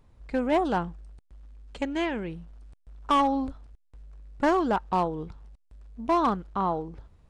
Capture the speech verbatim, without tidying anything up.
Querella, canary, owl, polar owl, barn owl.